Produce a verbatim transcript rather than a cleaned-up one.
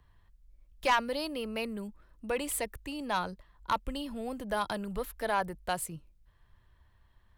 ਕੈਮਰੇ ਨੇ ਮੈਨੂੰ ਬੜੀ ਸਖਤੀ ਨਾਲ ਆਪਣੀ ਹੋਂਦ ਦਾ ਅਨੁਭਵ ਕਰਾ ਦਿੱਤਾ ਸੀ.